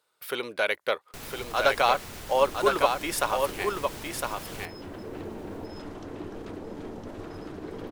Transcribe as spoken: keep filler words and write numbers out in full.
Film director, film اداکار اور کل وقتی صحافی ہیں۔